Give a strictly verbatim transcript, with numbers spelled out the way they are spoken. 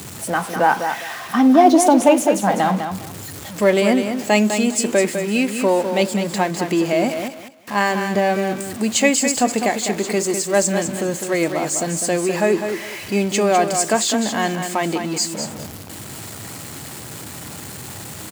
It's enough of that. And yeah, just on placements right now. Brilliant. Thank you to both of you for making the time to be here. And um, we chose this topic actually because it's resonant for the three of us, and so we hope you enjoy our discussion and find it useful.